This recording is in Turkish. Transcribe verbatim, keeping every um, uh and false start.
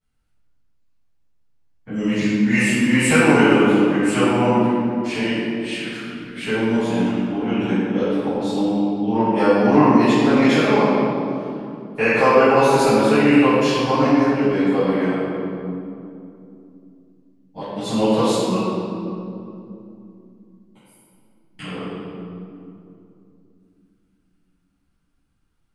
Müzik, müzis- müzisyen oluyor direkt. Müzisyen olan bir şey şey, şey olmaz yani. Oluyor direkt belki kafasına vurur, vurur. Yani vurur içinden geçer ama E K B bastıysa mesela yüzde altmışını falan engelliyor E K B genelde. Atmasını atarsın da. Evet.